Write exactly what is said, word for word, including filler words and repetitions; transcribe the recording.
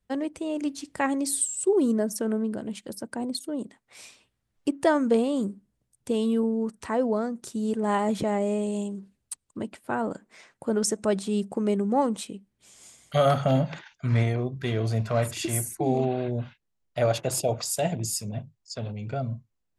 E tem ele de carne suína, se eu não me engano. Acho que é só carne suína. E também tem o Taiwan, que lá já é. Como é que fala? Quando você pode comer no monte? Aham. Meu Deus, então é Esqueci. tipo. Eu acho que é self-service, né? Se eu não me engano.